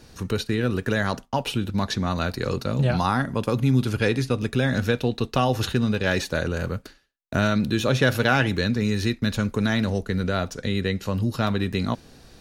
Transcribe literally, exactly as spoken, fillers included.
presteren. Leclerc haalt absoluut het maximale uit die auto. Ja. Maar wat we ook niet moeten vergeten is dat Leclerc en Vettel totaal verschillende rijstijlen hebben. Um, dus als jij Ferrari bent en je zit met zo'n konijnenhok inderdaad en je denkt van hoe gaan we dit ding af?